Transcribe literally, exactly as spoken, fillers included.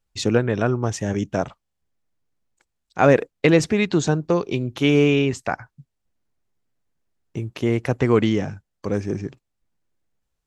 y solo en el alma se habitar. A ver, ¿el Espíritu Santo en qué está? ¿En qué categoría, por así decirlo?